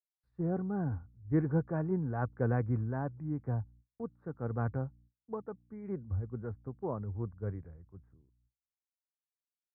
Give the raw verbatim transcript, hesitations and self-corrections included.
शेयरमा दीर्घकालीन लाभका लागि लादिएका उच्च करबाट म त पीडित भएको जस्तो पो अनुभूत गरिरहेको छु।